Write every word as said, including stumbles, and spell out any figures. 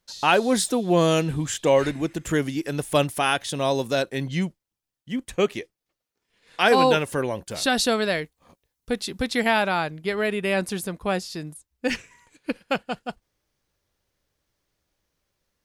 I was the one who started with the trivia and the fun facts and all of that, and you you took it. I haven't oh, done it for a long time. Shush over there. Put your, put your hat on. Get ready to answer some questions.